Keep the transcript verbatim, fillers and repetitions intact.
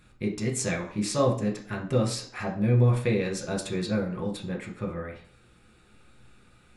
It did so, he solved it, and thus had no more fears as to his own ultimate recovery.